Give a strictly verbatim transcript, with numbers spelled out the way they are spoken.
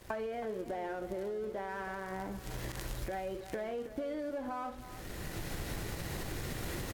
is bound to die. Straight, straight to the hospital.